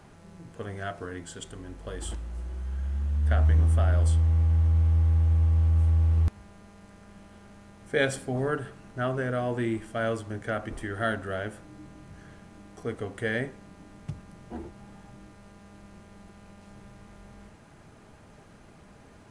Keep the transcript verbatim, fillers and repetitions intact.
putting the operating system in place, copying the files. Fast forward, now that all the files have been copied to your hard drive, click OK.